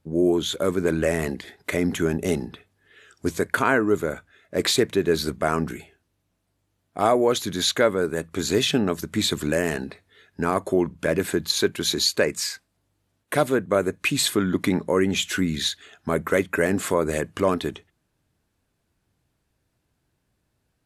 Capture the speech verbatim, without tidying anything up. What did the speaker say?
wars over the land came to an end, with the Kai River accepted as the boundary. I was to discover that possession of the piece of land, now called Badderford Citrus Estates, covered by the peaceful-looking orange trees my great-grandfather had planted,